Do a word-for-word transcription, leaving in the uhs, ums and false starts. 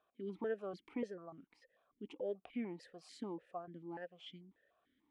It was one of those prison locks, which old parents was so fond of lavishing.